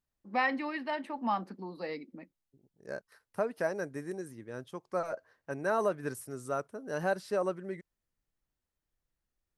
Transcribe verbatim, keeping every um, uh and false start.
Bence o yüzden çok mantıklı uzaya gitmek. Ya, tabii ki aynen dediğiniz gibi yani çok da yani ne alabilirsiniz zaten? Yani her şeyi alabilme